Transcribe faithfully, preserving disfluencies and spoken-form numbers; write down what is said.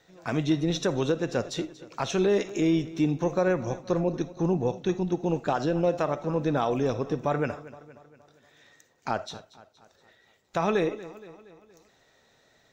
আমি যে জিনিসটা বোঝাতে চাচ্ছি, আসলে এই তিন প্রকারের ভক্তের মধ্যে কোনো ভক্তই কিন্তু কোনো কাজের নয়, তারা কোনোদিন আউলিয়া হতে পারবে না। আচ্ছা, তাহলে